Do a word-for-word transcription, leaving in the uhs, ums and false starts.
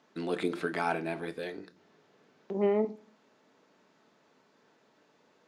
and looking for God in everything. Mhm.